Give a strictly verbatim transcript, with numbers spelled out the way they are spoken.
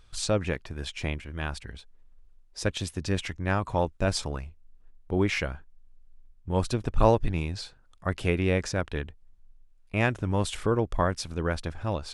subject to this change of masters, such as the district now called Thessaly, Boeotia, most of the Peloponnese, Arcadia excepted, and the most fertile parts of the rest of Hellas.